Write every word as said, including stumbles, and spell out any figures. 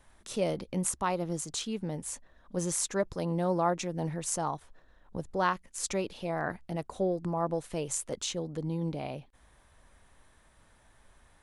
Kid, in spite of his achievements, was a stripling no larger than herself, with black, straight hair and a cold marble face that chilled the noonday.